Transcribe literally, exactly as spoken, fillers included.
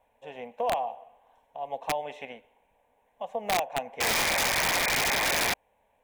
主人とはもう顔見知り、まあ、そんな関係です。